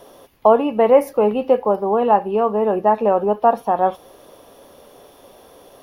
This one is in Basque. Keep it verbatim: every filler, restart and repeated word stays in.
Hori berezko egiteko duela dio gero idazle oriotar zarauztarrak.